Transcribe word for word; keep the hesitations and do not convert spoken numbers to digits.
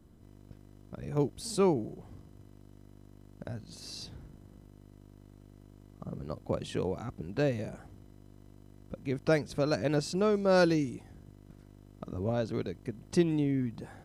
I hope so. As I'm not quite sure what happened there. But give thanks for letting us know, Merly. Otherwise we would have continued